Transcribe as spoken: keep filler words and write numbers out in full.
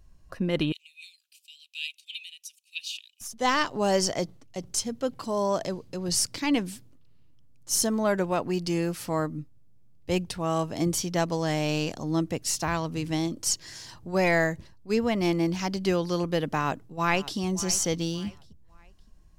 committee in New York, followed by twenty minutes of questions. That was a, a typical, it, it was kind of similar to what we do for Big twelve, N C double A, Olympic style of events, where we went in and had to do a little bit about why Kansas City,